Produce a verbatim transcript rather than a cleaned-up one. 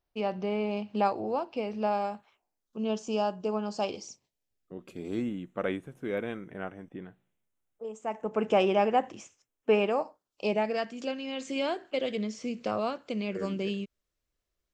Universidad de la U B A, que es la Universidad de Buenos Aires. Ok, para irse a estudiar en, en Argentina. Exacto, porque ahí era gratis, pero era gratis la universidad, pero yo necesitaba tener dónde ir.